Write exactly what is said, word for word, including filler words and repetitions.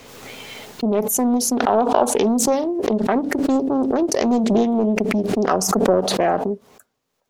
Die Netze müssen auch auf Inseln, in Randgebieten und in entlegenen Gebieten ausgebaut werden.